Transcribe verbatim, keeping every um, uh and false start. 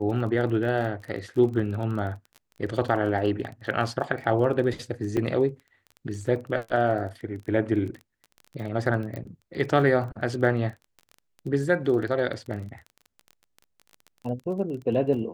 وهم بياخدوا ده كأسلوب إن هم يضغطوا على اللعيب يعني. عشان أنا الصراحة الحوار ده بيستفزني قوي، بالذات بقى في البلاد ال... يعني مثلا إيطاليا أسبانيا، بالذات دول إيطاليا وأسبانيا يعني. انا بشوف البلاد